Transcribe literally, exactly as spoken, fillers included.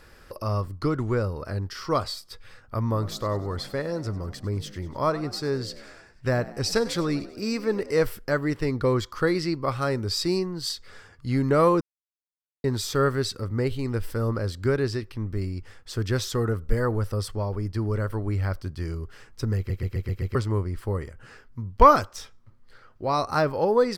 of goodwill and trust among Star Wars fans, amongst mainstream audiences, that essentially, even if everything goes crazy behind the scenes, you know, in service of making the film as good as it can be. So just sort of bear with us while we do whatever we have to do to make a Star Wars movie for you. But while I've always